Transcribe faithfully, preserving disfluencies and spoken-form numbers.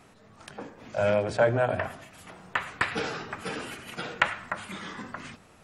Uh, wat zei ik nou? Ja.